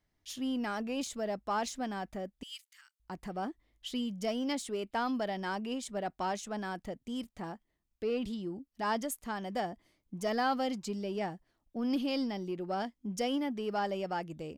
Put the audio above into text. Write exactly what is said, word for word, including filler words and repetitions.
ಶ್ರೀ ನಾಗೇಶ್ವರ ಪಾರ್ಶ್ವನಾಥ ತೀರ್ಥ ಅಥವಾ ಶ್ರೀ ಜೈನ ಶ್ವೇತಾಂಬರ ನಾಗೇಶ್ವರ ಪಾರ್ಶ್ವನಾಥ ತೀರ್ಥ ಪೇಢಿಯು ರಾಜಸ್ಥಾನದ ಜಲಾವರ್ ಜಿಲ್ಲೆಯ ಉನ್ಹೇಲ್‌ನಲ್ಲಿರುವ ಜೈನ ದೇವಾಲಯವಾಗಿದೆ.